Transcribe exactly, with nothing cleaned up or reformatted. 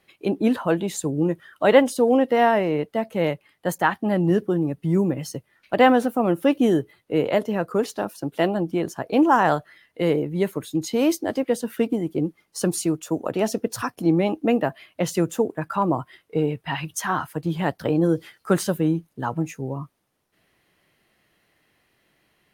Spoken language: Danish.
en iltholdig zone. Og i den zone, der, der kan der starte den her nedbrydning af biomasse. Og dermed så får man frigivet øh, alt det her kulstof, som planterne de ellers har indlejret øh, via fotosyntesen, og det bliver så frigivet igen som C O to. Og det er altså betragtelige mængder af C O to, der kommer øh, per hektar fra de her drænede kulstofrige lavbundsjorde.